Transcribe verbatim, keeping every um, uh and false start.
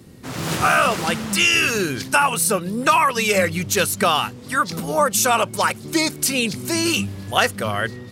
Oh, my dude! That was some gnarly air you just got! Your board shot up like fifteen feet! Lifeguard?